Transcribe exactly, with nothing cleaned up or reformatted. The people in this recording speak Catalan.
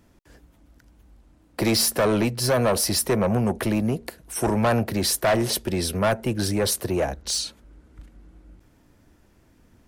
Cristal·litza en el sistema monoclínic formant cristalls prismàtics i estriats.